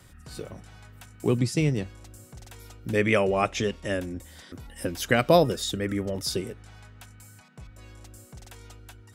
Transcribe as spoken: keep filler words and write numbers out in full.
So we'll be seeing you. Maybe I'll watch it and and scrap all this, so maybe you won't see it.